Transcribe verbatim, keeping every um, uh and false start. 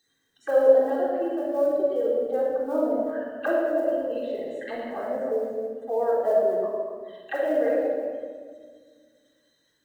So another piece I'm going to do in just a moment are the medications and pharmacies for everyone. Again, Rachel.